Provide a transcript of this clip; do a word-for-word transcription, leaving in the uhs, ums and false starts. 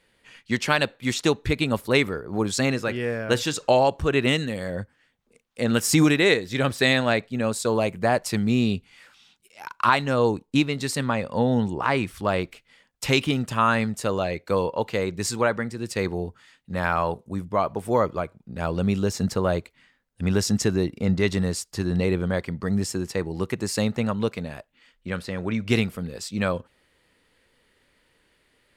you're trying to, you're still picking a flavor. What I'm saying is like, yeah. let's just all put it in there and let's see what it is. You know what I'm saying? Like, you know, so like that to me, I know even just in my own life, like taking time to like go, okay, this is what I bring to the table. Now we've brought before, like, now let me listen to like, let me listen to the indigenous, to the Native American, bring this to the table. Look at the same thing I'm looking at. You know what I'm saying? What are you getting from this? You know,